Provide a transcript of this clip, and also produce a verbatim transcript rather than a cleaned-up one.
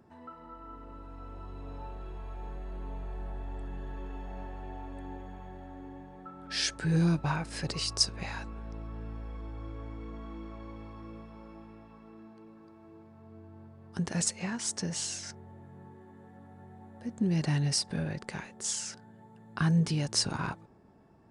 spürbar für dich zu werden. Und als erstes bitten wir deine Spirit Guides, an dir zu arbeiten.